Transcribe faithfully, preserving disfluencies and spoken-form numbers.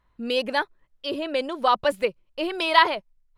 ਮੇਘਨਾ, ਇਹ ਮੈਨੂੰ ਵਾਪਸ ਦੇ। ਇਹ ਮੇਰਾ ਹੈ!